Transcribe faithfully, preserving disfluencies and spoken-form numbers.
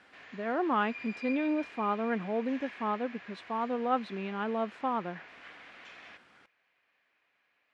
There am I, continuing with Father and holding to Father because Father loves me and I love Father.